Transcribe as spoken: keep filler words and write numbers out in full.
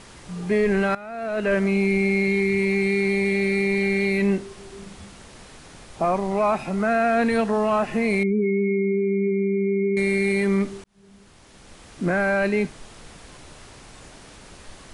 العالمين الرحمن الرحيم مالك